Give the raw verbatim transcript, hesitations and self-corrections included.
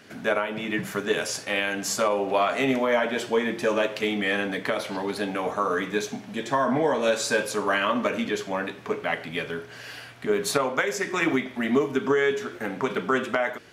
that I needed for this. And so uh, anyway, I just waited till that came in, and the customer was in no hurry. This guitar more or less sits around, but he just wanted it put back together good. So basically we removed the bridge and put the bridge back.